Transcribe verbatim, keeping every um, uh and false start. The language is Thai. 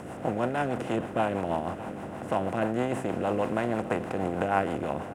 ผมก็นั่งคิดไปหมอสองพันยี่สิบแล้วรถแม่งยังติดกันอยู่ได้อีกเหรอ